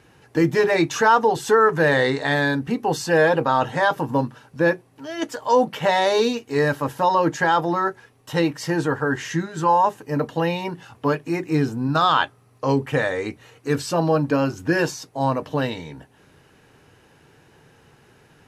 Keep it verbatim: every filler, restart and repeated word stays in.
They did a travel survey, and people said, about half of them, that it's okay if a fellow traveler takes his or her shoes off in a plane, but it is not okay if someone does this on a plane.